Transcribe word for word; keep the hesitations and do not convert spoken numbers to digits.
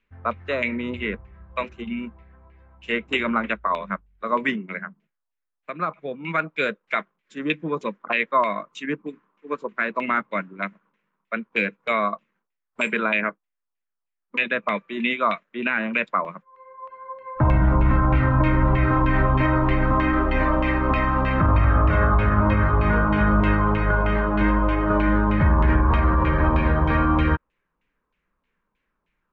รับแจ้งมีเหตุต้องทิ้งเค้กที่กำลังจะเป่าครับ แล้วก็วิ่งเลยครับสำหรับผมวันเกิดกับชีวิตผู้ประสบภัยก็ชีวิตผู้ผู้ประสบภัยต้องมาก่อนอยู่แล้วครับวันเกิดก็ไม่เป็นไรครับ ไม่ได้เป่าปีนี้ก็ปีหน้ายังได้เป่าครับ